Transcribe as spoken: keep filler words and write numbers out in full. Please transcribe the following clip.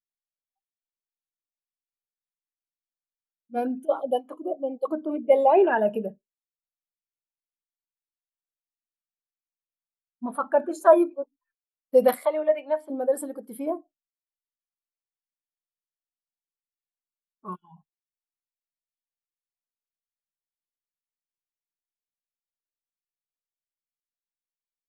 ده أنتم ده أنتم كده ده أنتم كنتم متدلعين على كده. ما فكرتيش طيب تدخّلي ولادِك نفس المدرسة اللي كنتِ فيها؟ آه.